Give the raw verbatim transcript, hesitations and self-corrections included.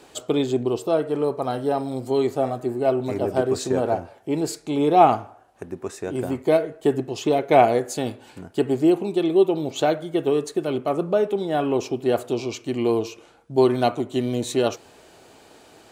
Σπρίζει μπροστά και λέω Παναγιά μου βοηθά να τη βγάλουμε είναι καθαρή σήμερα. Είναι σκληρά. Εντυπωσιακά. Ειδικά και εντυπωσιακά, έτσι. Ναι. Και επειδή έχουν και λίγο το μουσάκι και το έτσι και τα λοιπά, δεν πάει το μυαλό σου ότι αυτός ο σκύλος μπορεί να κοκκινήσει, ας